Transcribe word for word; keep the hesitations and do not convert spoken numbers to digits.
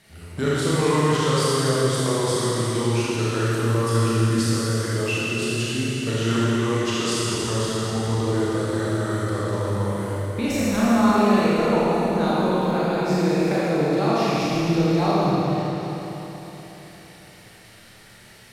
Ja by som bol veľmi šťastný, aby stalo sa mi do uši taká informácia, že vy chystáte aj ďalšie pesničky, takže ja budem veľmi šťastný, pokiaľ sa komu podarí také, ako je táto Anomália. Pieseň Anomália je prvou novinkou na album, ktorá avizuje Richardovo ďalší štúdiový album.